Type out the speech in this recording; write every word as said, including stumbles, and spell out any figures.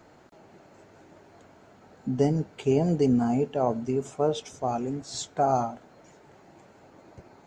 Then came the night of the first falling star.